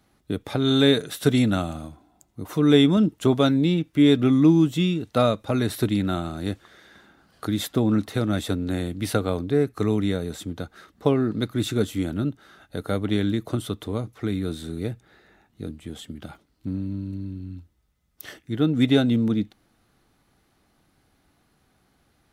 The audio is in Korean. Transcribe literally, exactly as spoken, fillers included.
팔레스트리나, 풀네임은 조반니 피에르루지 다 팔레스트리나의 그리스도 오늘 태어나셨네 미사 가운데 글로리아였습니다. 폴 맥그리시가 주의하는 가브리엘리 콘서트와 플레이어즈의 연주였습니다. 음, 이런 위대한 인물이